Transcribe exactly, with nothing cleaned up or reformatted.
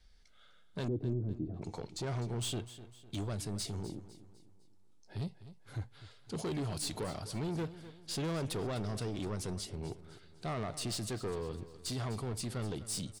那你听听看几家航空，几家航空是一万三千五。哎，这汇率好奇怪啊！怎么一个十六万九万，然后再一个一万三千五？当然了，其实这个几家航空的计算累计